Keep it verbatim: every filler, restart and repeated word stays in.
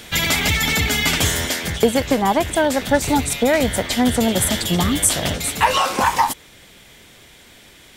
Is it genetics or is it personal experience that turns them into such monsters? I look like a